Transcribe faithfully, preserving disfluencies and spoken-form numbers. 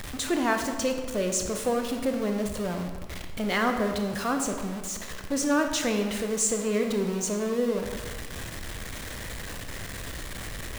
which would have to take place before he could win the throne, and Albert, in consequence, was not trained for the severe duties of a ruler.